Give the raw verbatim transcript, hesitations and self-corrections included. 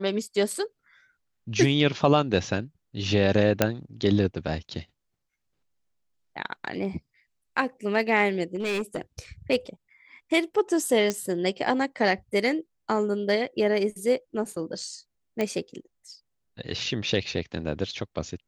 mi istiyorsun? Junior falan desen J R'den gelirdi belki. Yani aklıma gelmedi. Neyse. Peki. Harry Potter serisindeki ana karakterin alnında yara izi nasıldır? Ne şekilde? E, şimşek şeklindedir. Çok basit.